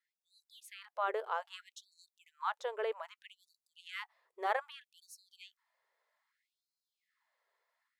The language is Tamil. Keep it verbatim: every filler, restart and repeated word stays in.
செயல்பாடு ஆகியவற்றில் ஏற்படும் மாற்றங்களை மதிப்பிடுவதற்குரிய நரம்பியல் பரிசோதனை